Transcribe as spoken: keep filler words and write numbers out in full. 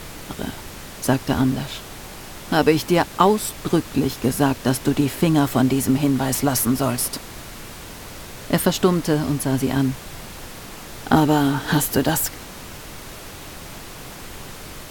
sagte Anders. Habe ich dir ausdrücklich gesagt, dass du die Finger von diesem Hinweis lassen sollst? Er verstummte und sah sie an. Aber hast du das...